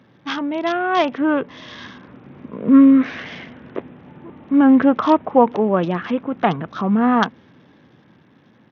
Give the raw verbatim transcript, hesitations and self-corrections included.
ทำไม่ได้คืออืมมึงคือครอบครัวกูอะอยากให้กูแต่งกับเขามาก